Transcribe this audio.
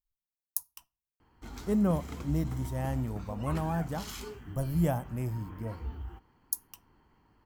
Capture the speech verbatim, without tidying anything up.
Ĩno nĩ ndirica ya nyũmba, mwena wa nja mbathia nĩ hinge.